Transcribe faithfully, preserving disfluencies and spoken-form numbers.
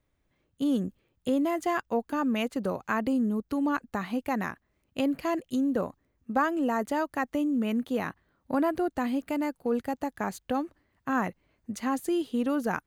ᱤᱧ ᱮᱱᱟᱡᱟᱜ ᱚᱠᱟ ᱢᱮᱪ ᱫᱚ ᱟᱹᱰᱤ ᱧᱩᱛᱩᱢᱟᱜ ᱛᱟᱦᱮᱸ ᱠᱟᱱᱟ, ᱮᱱᱠᱷᱟᱱ ᱤᱧ ᱫᱚ ᱵᱟᱝ ᱞᱟᱡᱟᱣ ᱠᱟᱛᱮᱧ ᱢᱮᱱ ᱠᱮᱭᱟ ᱚᱱᱟ ᱫᱚ ᱛᱟᱦᱮᱸ ᱠᱟᱱᱟ ᱠᱳᱞᱠᱟᱛᱟ ᱠᱟᱥᱴᱚᱢᱥ ᱟᱨ ᱡᱷᱟᱹᱥᱤ ᱦᱤᱨᱳᱡᱽ ᱟᱜ